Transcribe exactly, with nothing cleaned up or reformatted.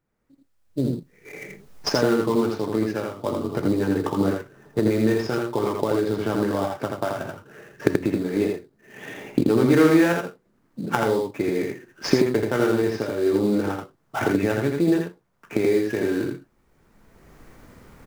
y salgo con una sonrisa cuando terminan de comer en mi mesa, con lo cual eso ya me basta para sentirme bien. Y no me quiero olvidar algo que siempre está en la mesa de una parrilla argentina, que es el